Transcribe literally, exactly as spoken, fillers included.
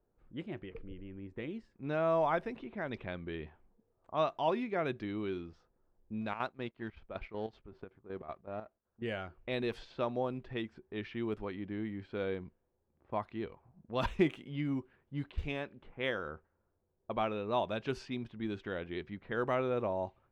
You can't be a comedian these days. No, I think you kind of can be. Uh, all you got to do is not make your special specifically about that. Yeah. And if someone takes issue with what you do, you say, fuck you. Like, you you can't care about it at all. That just seems to be the strategy. If you care about it at all,